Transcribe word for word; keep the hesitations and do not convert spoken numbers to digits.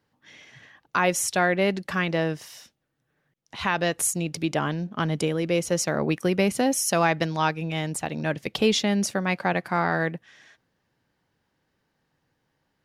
I've started kind of habits need to be done on a daily basis or a weekly basis. So I've been logging in, setting notifications for my credit card.